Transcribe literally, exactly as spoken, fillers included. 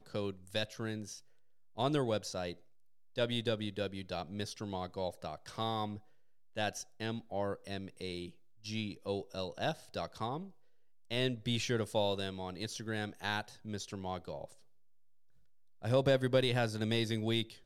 code VETERANS on their website, w w w dot mr ma golf dot com. That's M R M A G O L F dot com. And be sure to follow them on Instagram at Mister Ma Golf. I hope everybody has an amazing week.